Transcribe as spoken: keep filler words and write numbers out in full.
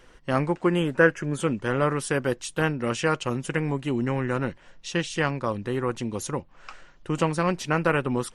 양국군이 이달 중순 벨라루스에 배치된 러시아 전술핵 무기 운용 훈련을 실시한 가운데 이루어진 것으로 두 정상은 지난달에도 모스크바